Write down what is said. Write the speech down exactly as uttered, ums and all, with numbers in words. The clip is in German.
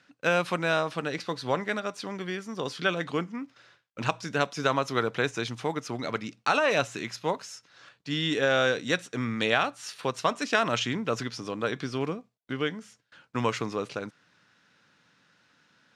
äh, von der von der Xbox One-Generation gewesen, so aus vielerlei Gründen. Und habe sie, hab sie damals sogar der PlayStation vorgezogen. Aber die allererste Xbox, die äh, jetzt im März vor zwanzig Jahren erschien, dazu gibt es eine Sonderepisode übrigens, nur mal schon so als kleinen